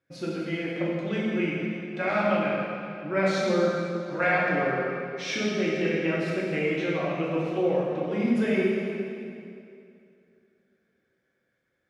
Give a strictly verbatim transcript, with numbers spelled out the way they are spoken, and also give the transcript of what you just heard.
So to be a completely dominant wrestler, grappler, should they get against the cage and onto the floor. The lead's a